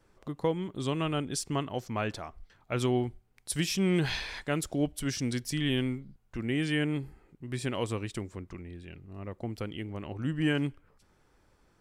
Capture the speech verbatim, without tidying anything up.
gekommen, sondern dann ist man auf Malta. Also zwischen, ganz grob zwischen Sizilien, Tunesien, ein bisschen außer Richtung von Tunesien. Ja, da kommt dann irgendwann auch Libyen.